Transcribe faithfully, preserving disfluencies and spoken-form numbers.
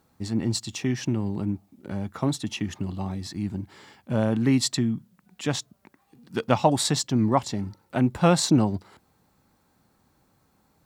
is an institutional and uh, constitutional lies even, uh, leads to just the, the whole system rotting. And personal